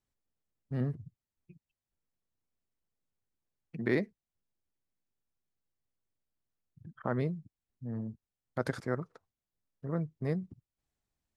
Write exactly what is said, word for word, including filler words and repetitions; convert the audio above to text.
مم. بايه؟ حمين. مم. هات اختيارات. تقريبا اتنين.